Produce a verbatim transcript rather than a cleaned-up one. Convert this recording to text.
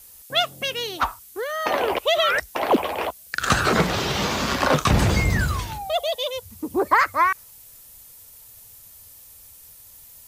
Whippity! Mm.